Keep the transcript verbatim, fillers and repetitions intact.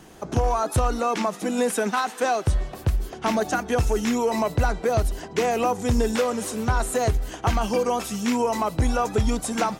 I pour out all of my feelings and heartfelt. I'm a champion for you, I'm a black belt. Their loving alone is an asset. I'ma hold on to you, I'ma be loving you till I'm